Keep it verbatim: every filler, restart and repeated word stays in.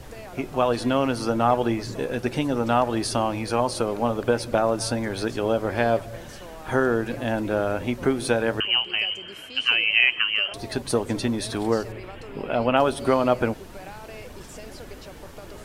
He, while he's known as the novelties, uh, the king of the novelty song, he's also one of the best ballad singers that you'll ever have heard, and uh, he proves that every it still continues to work. Uh, when I was growing up in